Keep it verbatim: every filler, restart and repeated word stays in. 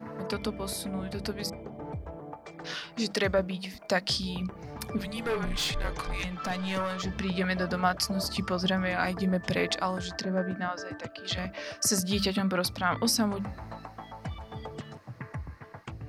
toto posunúť, toto by... že treba byť taký vnímavejší na klienta, nie len, že prídeme do domácnosti, pozrieme a ideme preč, ale že treba byť naozaj taký, že sa s dieťaťom porozprávam o samotnosti.